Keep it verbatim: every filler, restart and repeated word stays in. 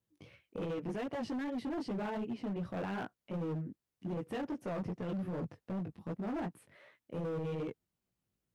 וזו הייתה השנה הראשונה שבה ראיתי שאני יכולה לייצר תוצאות יותר גבוהות, בפחות מאמץ.